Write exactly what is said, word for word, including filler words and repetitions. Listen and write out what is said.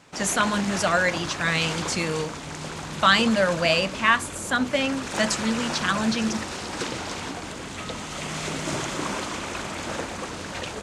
To someone who's already trying to find their way past something that's really challenging to